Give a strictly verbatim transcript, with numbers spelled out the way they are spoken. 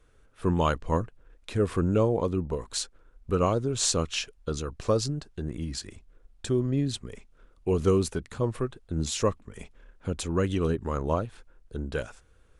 For my part, care for no other books, but either such as are pleasant and easy, to amuse me, or those that comfort and instruct me how to regulate my life and death.